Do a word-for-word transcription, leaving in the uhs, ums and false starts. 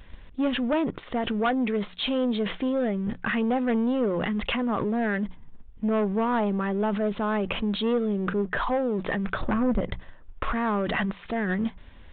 Yet whence that wondrous change of feeling I never knew and cannot learn, nor why my lover's eye congealing Grew cold and clouded, proud and stern.